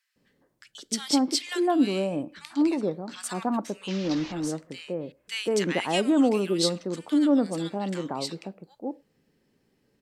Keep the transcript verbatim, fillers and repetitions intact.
이천십칠 년도에 한국에서 한국에서 가상화폐 가상화폐 붐이 붐이 엄청 일었을 일었을 때 때 그때 이제 이제 알게 알게 모르게 모르게 이런 이런 식으로 식으로 큰 돈을 큰돈을 버는 버는 사람들이 사람들이 나오기 나오기 시작했고 시작했고